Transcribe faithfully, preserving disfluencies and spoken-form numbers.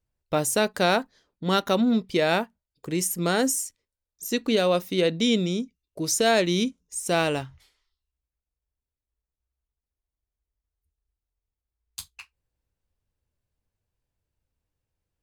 Pasaka, mwaka mpya, Christmas, siku ya wafia dini, kusali, sala.